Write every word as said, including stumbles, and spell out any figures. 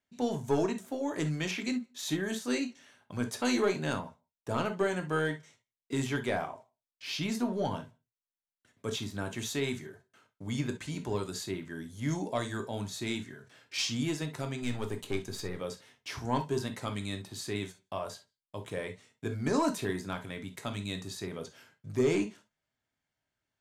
people voted for in Michigan? Seriously? I'm going to tell you right now, Donna Brandenburg is your gal. She's the one, but she's not your savior. We, the people, are the savior. You are your own savior. She isn't coming in with a cape to save us. Trump isn't coming in to save us, okay? The military is not going to be coming in to save us. They